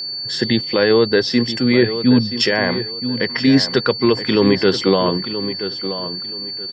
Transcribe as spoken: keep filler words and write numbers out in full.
City flyover, there seems to be a huge jam, at least a couple of kilometers long.